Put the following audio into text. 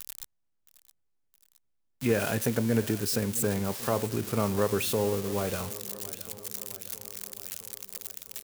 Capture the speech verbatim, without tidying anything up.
Yeah, I think I'm gonna do the same thing. I'll probably put on Rubber Soul or the White Owl.